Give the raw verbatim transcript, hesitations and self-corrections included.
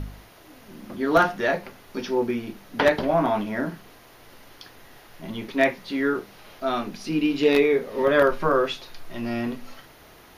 your left deck, which will be deck one on here, and you connect it to your um, C D J or whatever first, and then